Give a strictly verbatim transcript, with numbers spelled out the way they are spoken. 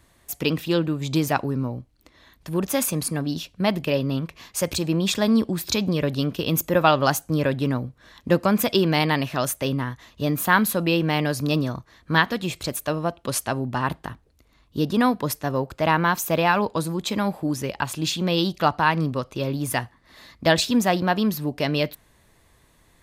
Springfieldu vždy zaujmou. Tvůrce Simpsonových, Matt Groening, se při vymýšlení ústřední rodinky inspiroval vlastní rodinou. Dokonce i jména nechal stejná, jen sám sobě jméno změnil. Má totiž představovat postavu Barta. Jedinou postavou, která má v seriálu ozvučenou chůzi a slyšíme její klapání bot, je Lisa. Dalším zajímavým zvukem je